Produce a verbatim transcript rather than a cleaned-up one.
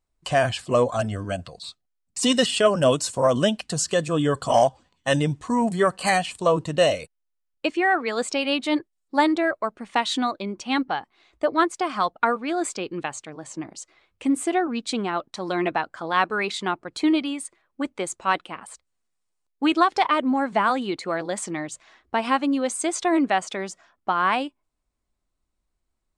cash flow on your rentals. See the show notes for a link to schedule your call and improve your cash flow today. If you're a real estate agent, lender, or professional in Tampa that wants to help our real estate investor listeners, consider reaching out to learn about collaboration opportunities with this podcast. We'd love to add more value to our listeners by having you assist our investors by